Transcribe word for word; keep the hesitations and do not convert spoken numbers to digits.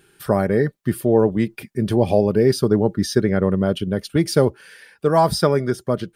Friday before a week into a holiday, so they won't be sitting, I don't imagine, next week. So they're off selling this budget